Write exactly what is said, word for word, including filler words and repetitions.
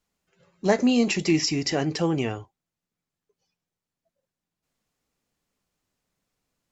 Let me introduce you to Antonio.